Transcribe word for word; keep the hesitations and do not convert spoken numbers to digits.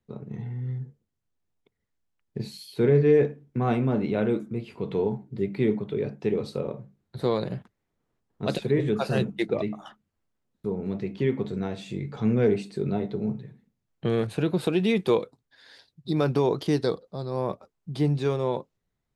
だね。でそれで、まあ今までやるべきこと、できることをやってればさ、そうね。まあ、あとはそれ以上さ、重ねっていうで、か、そう、まあ、できることないし、考える必要ないと思うんだよね。うん、それこそ、それで言うと、今どう、ケイト、あの、現状の